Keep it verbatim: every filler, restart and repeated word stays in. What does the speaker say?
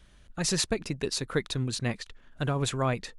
I suspected that Sir Crichton was next, and I was right.